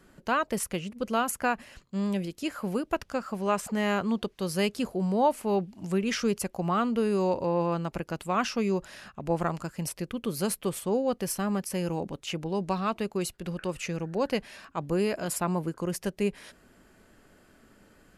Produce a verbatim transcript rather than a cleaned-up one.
Тати, скажіть, будь ласка, в яких випадках, власне, ну, тобто, за яких умов вирішується командою, наприклад, вашою або в рамках інституту застосовувати саме цей робот? Чи було багато якоїсь підготовчої роботи, аби саме використати